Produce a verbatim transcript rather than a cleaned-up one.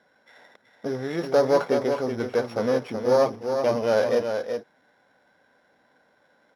Je veux juste avoir quelque chose de personnel, tu vois, genre euh, être